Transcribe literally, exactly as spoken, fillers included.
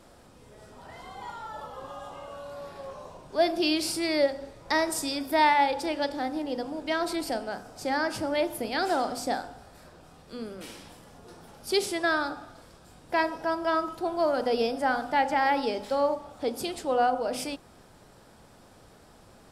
问题是，安琪在这个团体里的目标是什么？想要成为怎样的偶像？嗯，其实呢，刚刚刚通过我的演讲，大家也都很清楚了，我是。